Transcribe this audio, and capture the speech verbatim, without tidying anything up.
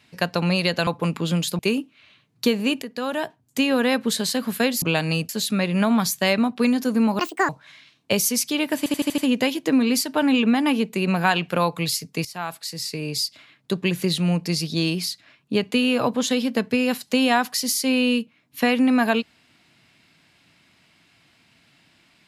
εκατομμύρια των ανθρώπων που ζουν στο πλανήτη. Και δείτε τώρα τι ωραία που σας έχω φέρει στον πλανήτη, στο σημερινό μας θέμα που είναι το δημογραφικό. Εσείς, κύριε καθηγητά, έχετε μιλήσει επανειλημμένα για τη μεγάλη πρόκληση της αύξησης του πληθυσμού της γης, γιατί όπως έχετε πει αυτή η αύξηση φέρνει μεγαλύτερη